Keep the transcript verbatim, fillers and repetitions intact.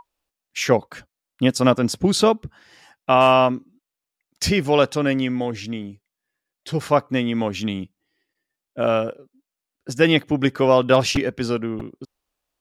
šok. Něco na ten způsob. A ty vole, to není možný. To fakt není možný. Uh, Zdeněk publikoval další epizodu